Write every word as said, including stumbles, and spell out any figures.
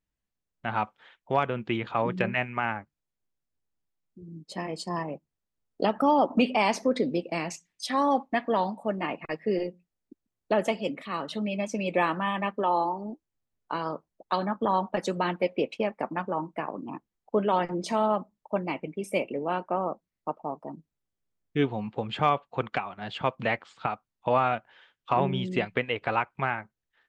นะครับเพราะว่าดนตรีเขาจะอือฮึแน่นมากอืมใช่ใช่แล้วก็ Big Ass พูดถึง Big Ass ชอบนักร้องคนไหนคะคือเราจะเห็นข่าวช่วงนี้นะจะมีดราม่านักร้องเอ่อเอานักร้องปัจจุบันไปเปรียบเทียบกับนักร้องเก่าเนี่ยคุณรอนชอบคนไหนเป็นพิเศษหรือว่าก็พอๆกันคือผมผมชอบคนเก่านะชอบแด็กซ์ครับเพราะว่าเขาอืมีเสียงเป็นมเอกลักษณ์มาก